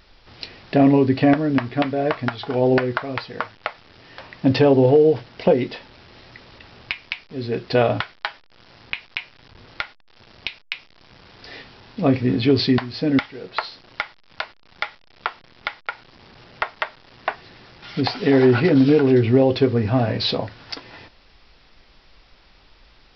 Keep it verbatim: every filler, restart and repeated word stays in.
download the camera, and then come back and just go all the way across here until the whole plate is at uh, like these. You'll see these center strips. This area here in the middle here is relatively high, so